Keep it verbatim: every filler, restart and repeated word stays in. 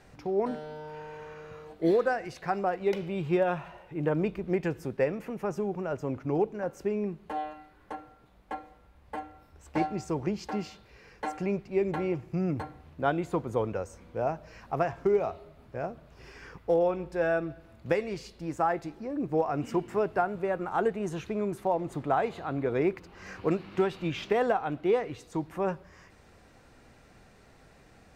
Ton. Oder ich kann mal irgendwie hier in der Mitte zu dämpfen versuchen, also einen Knoten erzwingen. Es geht nicht so richtig, es klingt irgendwie, hm, na, nicht so besonders, ja, aber höher. Ja. Und ähm, wenn ich die Saite irgendwo anzupfe, dann werden alle diese Schwingungsformen zugleich angeregt und durch die Stelle, an der ich zupfe,